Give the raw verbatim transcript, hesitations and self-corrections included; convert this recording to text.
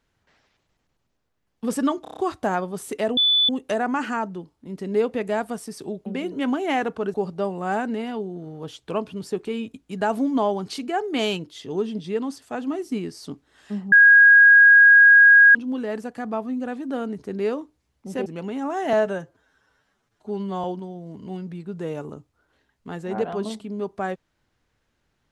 Você não cortava, você era, um- era amarrado, entendeu? Pegava assim, o, bem- Uhum. minha mãe era por esse cordão lá, né? O, as trompas, não sei o quê, e, e dava um nó antigamente. Hoje em dia não se faz mais isso. Uhum. De mulheres acabavam engravidando, entendeu? Sempre. Entendi. Minha mãe, ela era com nó no, no umbigo dela. Mas aí depois Caramba. que meu pai